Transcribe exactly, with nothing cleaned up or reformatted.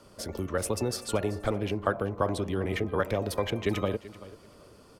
Include restlessness, sweating, tunnel vision, heartburn, problems with urination, erectile dysfunction, gingivitis.